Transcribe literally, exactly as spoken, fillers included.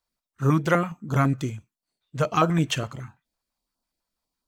Rudra Granthi, the Agni Chakra.